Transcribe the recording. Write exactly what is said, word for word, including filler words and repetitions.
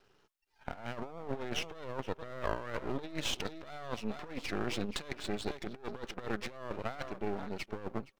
I've always felt that there are at least eight thousand preachers in Texas that could do a much better job than I could do on this program.